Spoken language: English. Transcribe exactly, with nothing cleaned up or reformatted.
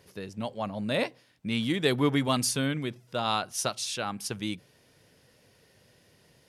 If there's not one on there near you, there will be one soon with uh, such um, severe